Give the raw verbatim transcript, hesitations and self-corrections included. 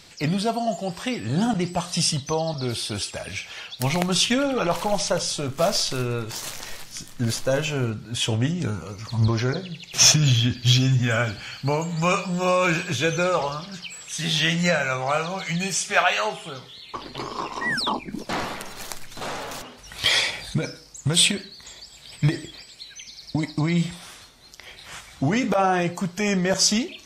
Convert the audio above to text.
Et nous avons rencontré l'un des participants de ce stage. Bonjour monsieur, alors comment ça se passe euh, le stage sur Bille, euh, en Beaujolais? C'est génial. Moi, moi, moi j'adore. Hein. C'est génial, vraiment une expérience. Mais, monsieur, les... oui, oui. Oui, ben écoutez, merci.